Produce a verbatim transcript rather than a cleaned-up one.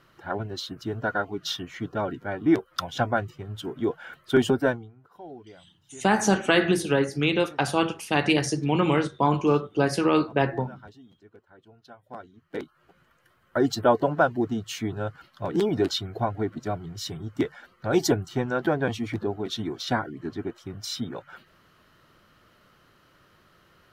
台湾的时间大概会持续到礼拜六上半天左右，所以说在明后两天 Fats are triglycerides made of assorted fatty acid monomers bound to a glycerol backbone。 还是以这个台中彰化以北而一直到东半部地区呢，哦，阴雨的情况会比较明显一点，然后一整天呢断断续续都会是有下雨的这个天气哦。